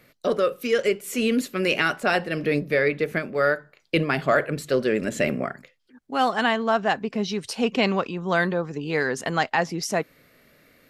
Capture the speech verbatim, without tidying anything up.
Although it feel it seems from the outside that I'm doing very different work, in my heart, I'm still doing the same work. Well, and I love that because you've taken what you've learned over the years. And like, as you said,